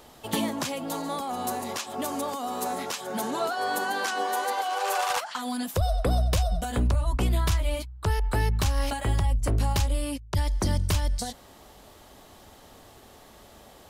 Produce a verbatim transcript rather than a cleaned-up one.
Can't take no more, no more, no more. I wanna f but I'm broken hearted. Cry, cry, cry, but I like to party. Touch, touch, touch, but